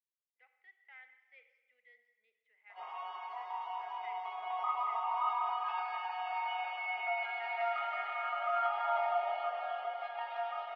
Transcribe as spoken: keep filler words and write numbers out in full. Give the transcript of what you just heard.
Doctor Tan said students need to have